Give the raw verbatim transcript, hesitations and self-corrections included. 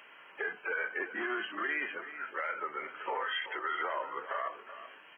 It, uh, it used reason rather than force to resolve the problem.